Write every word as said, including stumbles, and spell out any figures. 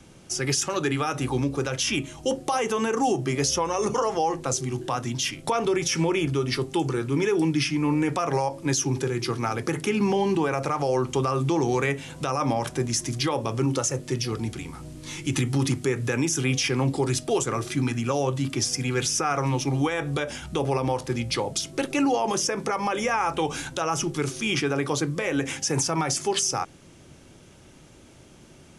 che sono derivati comunque dal C, o Python e Ruby che sono a loro volta sviluppati in C. Quando Rich morì il dodici ottobre del duemilaundici non ne parlò nessun telegiornale, perché il mondo era travolto dal dolore dalla morte di Steve Jobs, avvenuta sette giorni prima. I tributi per Dennis Rich non corrisposero al fiume di lodi che si riversarono sul web dopo la morte di Jobs, perché l'uomo è sempre ammaliato dalla superficie, dalle cose belle, senza mai sforzare